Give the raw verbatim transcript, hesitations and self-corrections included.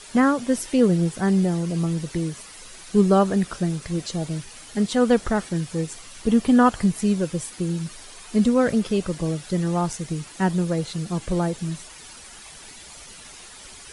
Now this feeling is unknown among the beasts, who love and cling to each other, and show their preferences, but who cannot conceive of esteem, and who are incapable of generosity, admiration, or politeness.